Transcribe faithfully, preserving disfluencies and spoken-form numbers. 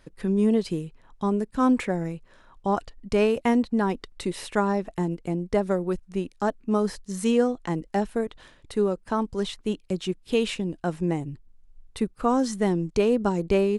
The community, on the contrary, ought day and night to strive and endeavor with the utmost zeal and effort to accomplish the education of men, to cause them day by day